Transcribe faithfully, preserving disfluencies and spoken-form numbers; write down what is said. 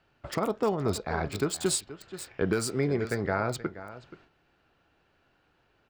Try to throw in those adjectives. Just, it doesn't mean anything, guys, but